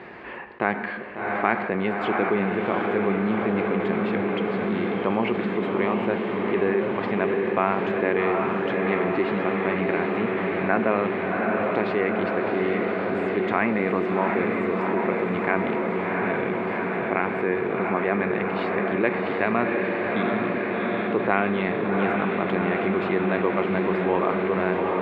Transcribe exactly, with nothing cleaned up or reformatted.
Tak, faktem jest, że tego języka obcego nigdy nie kończymy się uczyć i to może być frustrujące, kiedy właśnie nawet dwa, cztery, czy nie wiem, dziesięć lat po emigracji nadal w czasie jakiejś takiej zwyczajnej rozmowy ze współpracownikami pracy rozmawiamy na jakiś taki lekki temat i totalnie nie znam znaczenia jakiegoś jednego ważnego słowa, które